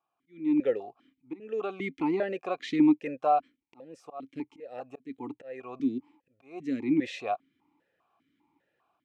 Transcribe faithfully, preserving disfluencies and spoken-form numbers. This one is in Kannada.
ಯೂನಿಯನ್ಗಳು ಬೆಂಗಳೂರಲ್ಲಿ ಪ್ರಯಾಣಿಕರ ಕ್ಷೇಮಕ್ಕಿಂತ ತಮ್ಮ ಸ್ವಾರ್ಥಕ್ಕೆ ಆದ್ಯತೆ ಕೊಡ್ತಾ ಇರೋದು ಬೇಜಾರಿನ ವಿಷಯ.